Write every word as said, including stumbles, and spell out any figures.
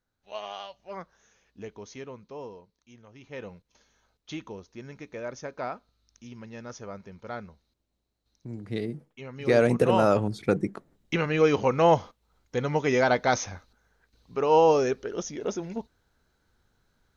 Le cosieron todo y nos dijeron, chicos, tienen que quedarse acá y mañana se van temprano. Ok. Y mi amigo Quedaron dijo, internados no. un ratico. Y mi amigo dijo, no, tenemos que llegar a casa. Brother, pero si ahora somos